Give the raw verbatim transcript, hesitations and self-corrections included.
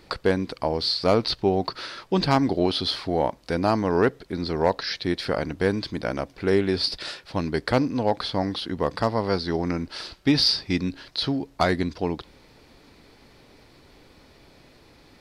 Rockband aus Salzburg und haben Großes vor. Der Name Rip in the Rock steht für eine Band mit einer Playlist von bekannten Rocksongs über Coverversionen bis hin zu Eigenproduktionen.